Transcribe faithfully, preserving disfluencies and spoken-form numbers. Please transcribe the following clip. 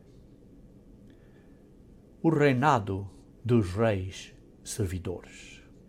O reinado dos reis servidores.